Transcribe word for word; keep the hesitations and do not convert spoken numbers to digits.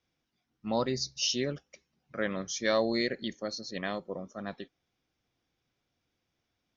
Maurice Schilk renunció a huir y fue asesinado por un fanático.